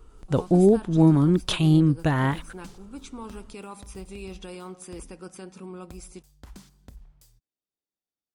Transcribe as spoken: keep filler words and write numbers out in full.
The old woman came back. Być może kierowcy wyjeżdżający z tego centrum logistycznego